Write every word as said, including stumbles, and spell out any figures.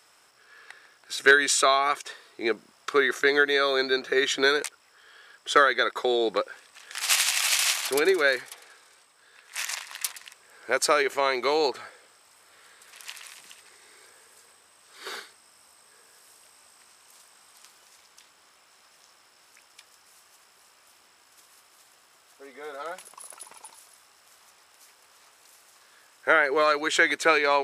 It's very soft. You can put your fingernail indentation in it. I'm sorry I got a cold, but so anyway, that's how you find gold. Pretty good, huh? Alright, well, I wish I could tell you all